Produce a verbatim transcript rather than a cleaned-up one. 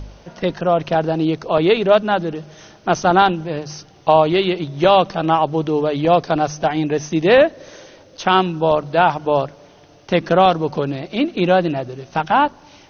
تکرار کردن یک آیه ایراد نداره. مثلا به آیه ایاک نعبد و ایاک نستعین رسیده چند بار ده بار تکرار بکنه، این ایرادی نداره. فقط